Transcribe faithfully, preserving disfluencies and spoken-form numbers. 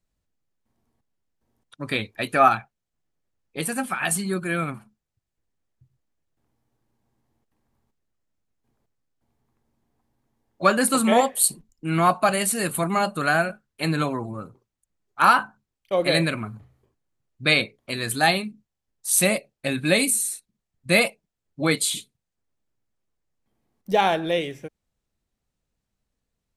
Ok, ahí te va. Esta está fácil, yo creo. ¿Cuál de estos Ok, mobs no aparece de forma natural en el Overworld? A. ok. El Enderman. B. El Slime. C. El Blaze. D. Witch. Ya, Lace.